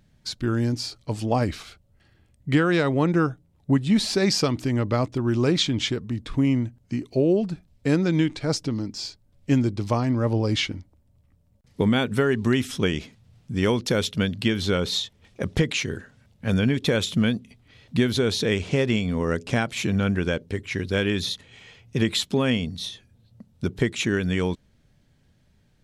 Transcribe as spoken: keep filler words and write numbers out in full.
experience of life. Gary, I wonder, would you say something about the relationship between the Old and the New Testaments in the divine revelation? Well, Matt, very briefly, the Old Testament gives us a picture, and the New Testament gives us a heading or a caption under that picture. That is, it explains the picture in the Old